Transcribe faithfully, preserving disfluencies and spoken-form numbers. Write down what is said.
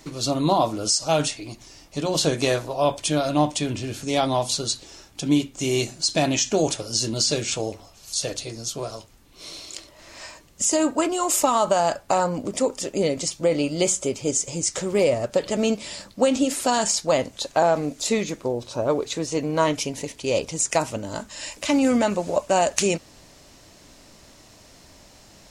It was a marvellous outing. It also gave opportun- an opportunity for the young officers to meet the Spanish daughters in a social setting as well. So when your father, um, we talked, you know, just really listed his, his career, but I mean, when he first went um, to Gibraltar, which was in nineteen fifty-eight as governor, can you remember what the... the